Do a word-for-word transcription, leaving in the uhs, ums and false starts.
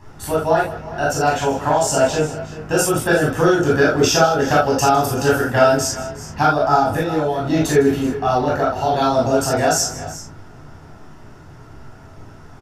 look like. That's an actual cross section. This one's been improved a bit. We shot it a couple of times with different guns. Have a uh, video on YouTube if you uh, look up Hog Island Boats, I guess.